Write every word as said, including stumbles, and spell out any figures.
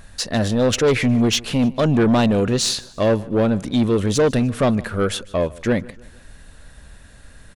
as an illustration which came under my notice of one of the evils resulting from the curse of drink.